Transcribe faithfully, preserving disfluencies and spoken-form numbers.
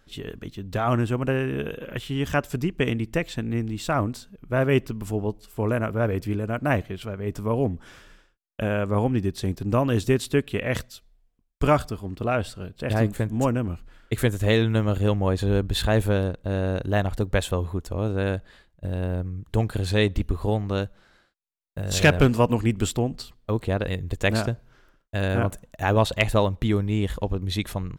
Een beetje down en zo. Maar de, als je je gaat verdiepen in die tekst en in die sound. Wij weten bijvoorbeeld voor Lennart, wij weten wie Lennart Nijg is. Wij weten waarom. Uh, waarom hij dit zingt. En dan is dit stukje echt prachtig om te luisteren. Het is echt ja, een vind, mooi nummer. Ik vind het hele nummer heel mooi. Ze beschrijven uh, Lennart ook best wel goed hoor. De, uh, donkere zee, diepe gronden. Uh, Scheppend wat nog niet bestond. Ook ja, de, in de teksten. Ja. Uh, ja. Want hij was echt wel een pionier op het muziek van